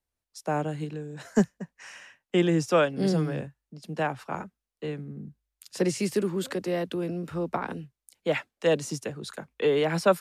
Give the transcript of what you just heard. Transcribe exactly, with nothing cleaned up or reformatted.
starter hele, hele historien, mm. ligesom, øh, ligesom derfra. Øhm. Så det sidste, du husker, det er, at du er inde på baren? Ja, det er det sidste, jeg husker. Jeg har så